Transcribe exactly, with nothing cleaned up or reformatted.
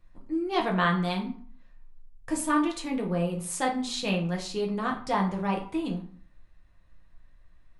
Never mind then. Cassandra turned away in sudden shame lest she had not done the right thing.